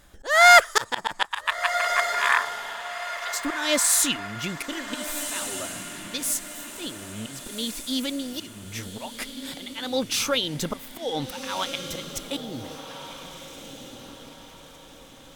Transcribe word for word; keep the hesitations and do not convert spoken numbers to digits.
Just when I assumed you couldn't be Fowler, this thing is beneath even you, Drock, an animal trained to perform for our entertainment.